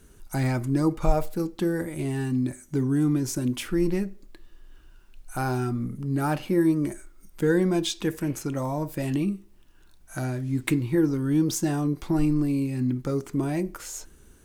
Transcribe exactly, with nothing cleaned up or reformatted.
I have no pop filter and the room is untreated. Um, not hearing very much difference at all, if any. Uh, you can hear the room sound plainly in both mics.